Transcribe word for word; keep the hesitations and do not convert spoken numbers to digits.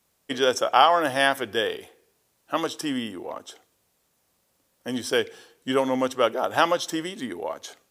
That's an hour and a half a day. How much T V you watch? And you say, you don't know much about God. How much T V do you watch?